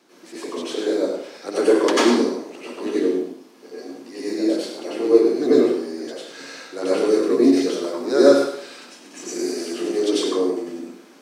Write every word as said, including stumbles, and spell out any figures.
Si se considera, han recorrido, recorrieron en diez días, a las nueve, menos de diez días, las nueve provincias de la comunidad,